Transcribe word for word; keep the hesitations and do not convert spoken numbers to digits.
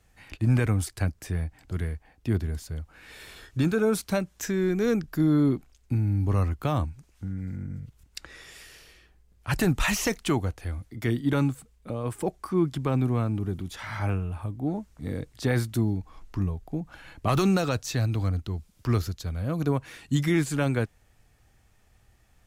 린다 론스타트의 노래 띄워드렸어요. 린다 론스타트는 그 음, 뭐라 그럴까 음, 하여튼 팔색조 같아요. 그러니까 이런 어, 포크 기반으로 한 노래도 잘 하고 예, 재즈도 불렀고 마돈나 같이 한동안은 또 불렀었잖아요. 근데 뭐 이글스랑 같이